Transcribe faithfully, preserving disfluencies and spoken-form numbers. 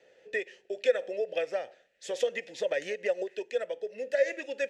Ok, na Congo Brazza, soixante-dix pour cent ba yebi yango te. Ok, na bako muta yebi kote